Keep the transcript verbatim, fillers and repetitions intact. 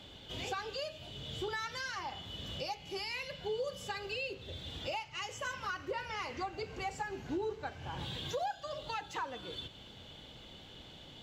संगीत सुनाना है। एक खेल कूद संगीत एक ऐसा माध्यम है जो डिप्रेशन दूर करता है, जो तुमको अच्छा लगे।